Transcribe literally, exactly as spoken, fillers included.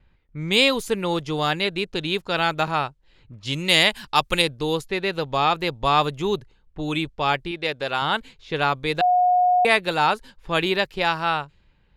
में उस नौजोआनै दी तरीफ करा दा हा जि'न्नै अपने दोस्तें दे दबाऽ दे बावजूद पूरी पार्टी दे दुरान शराबा दा इक्कै ग्लास फड़ी रक्खेआ हा।